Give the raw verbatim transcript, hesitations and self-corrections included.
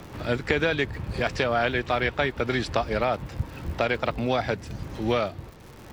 كذلك يحتوي على طريقي تدريج الطائرات. طريق رقم واحد هو